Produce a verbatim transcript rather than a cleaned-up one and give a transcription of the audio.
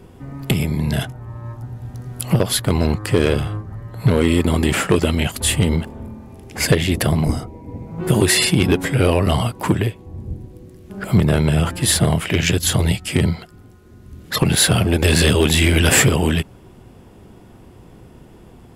Hymne. Lorsque mon cœur, noyé dans des flots d'amertume, s'agite en moi, de roussis et de pleurs lents à couler, comme une mer qui s'enfle et jette son écume, sur le sable désert odieux la fait rouler.